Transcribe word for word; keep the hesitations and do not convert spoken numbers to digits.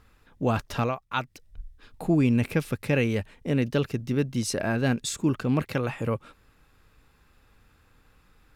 waa talo cad kuwiina ka fakaraya inay dalka dibaddiisa aadaan iskuulka marka la xiro